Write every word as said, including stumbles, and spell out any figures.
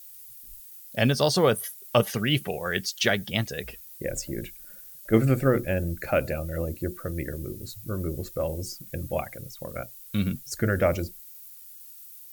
And it's also a th- a three four. It's gigantic. Yeah, it's huge. Go for the Throat and Cut Down are like your premier removal, removal spells in black in this format. Mm-hmm. Schooner dodges